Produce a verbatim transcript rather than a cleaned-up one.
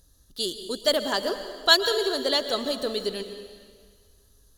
కి ఉత్తర భాగం పంతొమ్మిది వందల తొంభై తొమ్మిది నుండి